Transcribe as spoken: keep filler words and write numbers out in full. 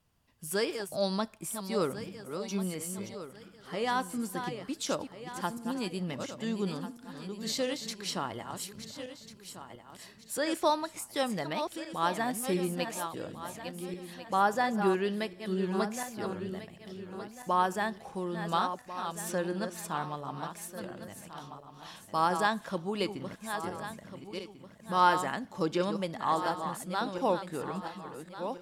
Zayıf olmak istiyorum cümlesi hayatımızdaki birçok tatmin edilmemiş duygunun dışarı çıkış hali aslında. Zayıf olmak istiyorum demek bazen sevilmek istiyorum demek. Bazen görülmek, duyulmak istiyorum demek. Bazen korunmak, sarınıp sarmalanmak istiyorum demek. Bazen kabul edilmek istiyorum demek. Bazen kocamın beni aldatmasından korkuyorum.